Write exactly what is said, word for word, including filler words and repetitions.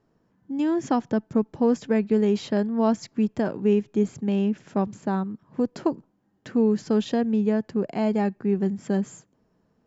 news of the proposed regulation was greeted with dismay from some who took to social media to air their grievances